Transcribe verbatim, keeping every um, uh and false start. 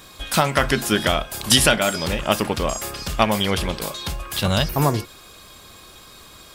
感覚っつうか時差があるのね、あそことは奄美大島とは。じゃない？奄美